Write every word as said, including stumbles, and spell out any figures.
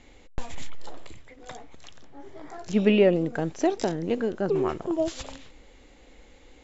юбилейный концерт олега газманова